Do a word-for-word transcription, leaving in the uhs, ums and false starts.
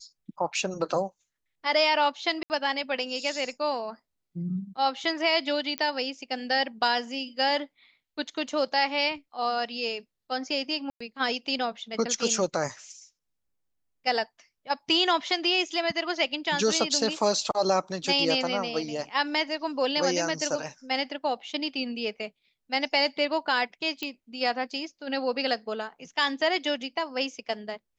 Option बताओ। अरे यार ऑप्शन भी बताने पड़ेंगे क्या तेरे को। हम्म, ऑप्शंस है जो जीता वही सिकंदर, बाजीगर, कुछ कुछ होता है, और ये कौन सी आई थी एक मूवी, हाँ ये तीन ऑप्शन है, चल कुछ कुछ तीन। होता है। गलत। अब तीन ऑप्शन दिए इसलिए मैं तेरे को सेकंड चांस जो भी नहीं सबसे दूंगी। फर्स्ट वाला आपने जो नहीं दिया नहीं था नहीं ना, नहीं वही नहीं, है। अब मैं तेरे को बोलने वही वाली हूँ, मैं तेरे को, आंसर है। मैंने तेरे को ऑप्शन ही तीन दिए थे। मैंने पहले तेरे को काट के ची- दिया था चीज, तूने वो भी गलत बोला। इसका आंसर है जो जीता वही सिकंदर।